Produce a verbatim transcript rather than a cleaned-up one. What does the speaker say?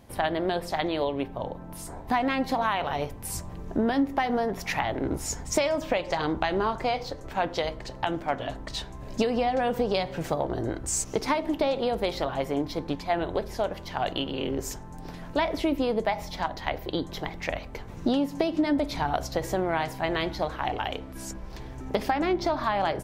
found in most annual reports. Financial highlights, month-by-month trends, sales breakdown by market, project and product. Your year-over-year performance. The type of data you're visualizing should determine which sort of chart you use. Let's review the best chart type for each metric. Use big number charts to summarize financial highlights. The financial highlights